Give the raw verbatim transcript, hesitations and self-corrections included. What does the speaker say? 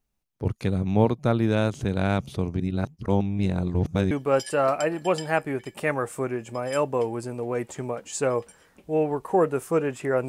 porque la mortalidad será absorbida y la tromia lo But uh, I wasn't happy with the camera footage. My elbow was in the way too much, so we'll record the footage here on